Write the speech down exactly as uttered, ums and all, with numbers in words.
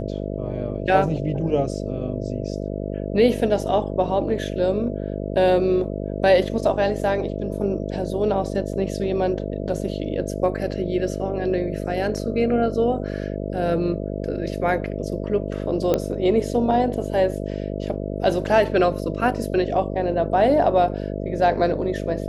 Daher, ich Ja, weiß nicht, wie du das äh, siehst. nee, ich finde das auch überhaupt nicht schlimm, ähm, weil ich muss auch ehrlich sagen, ich bin von Person aus jetzt nicht so jemand, dass ich jetzt Bock hätte, jedes Wochenende irgendwie feiern zu gehen oder so. Ähm, d- ich mag so Club und so ist eh nicht so meins. Das heißt, ich habe, also klar, ich bin auf so Partys, bin ich auch gerne dabei, aber wie gesagt, meine Uni schmeißt